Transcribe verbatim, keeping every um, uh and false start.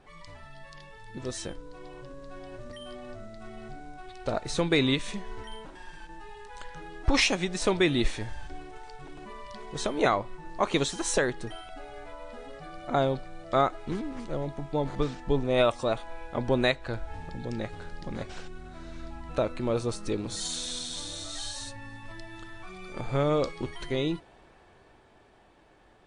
E você? Tá, isso é um Bayleaf. Puxa vida, isso é um Bayleaf. Você é um Miau. Ok, você tá certo. Ah, é um... Ah, hum, é uma, uma boneca. É uma boneca. Uma boneca, boneca. Tá, o que mais nós temos? Aham, uhum, o trem.